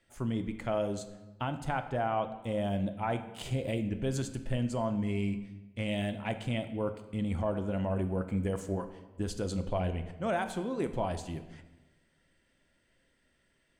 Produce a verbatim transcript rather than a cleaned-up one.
for me because I'm tapped out and I can't, and the business depends on me and I can't work any harder than I'm already working. Therefore, this doesn't apply to me. No, it absolutely applies to you.